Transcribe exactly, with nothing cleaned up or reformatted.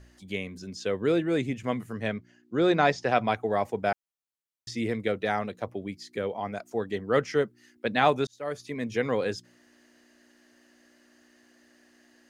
games. And so really, really huge moment from him. Really nice to have Michael Ralph back. See him go down a couple weeks ago on that four game road trip. But now the Stars team in general is